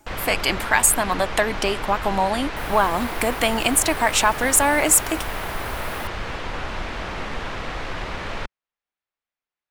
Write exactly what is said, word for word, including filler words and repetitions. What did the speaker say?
Perfect impress them on the third date guacamole? Well, good thing Instacart shoppers are as picky.